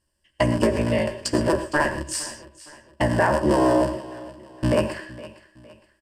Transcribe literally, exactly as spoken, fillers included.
and giving it to her friends. And that will make